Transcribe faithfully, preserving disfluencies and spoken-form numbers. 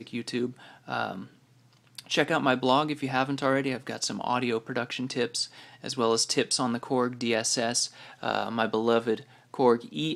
YouTube. Um, check out my blog if you haven't already. I've got some audio production tips as well as tips on the Korg D S S, uh, my beloved Korg E